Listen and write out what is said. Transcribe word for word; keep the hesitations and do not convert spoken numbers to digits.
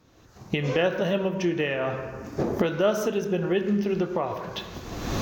in Bethlehem of Judea, for thus it has been written through the prophet,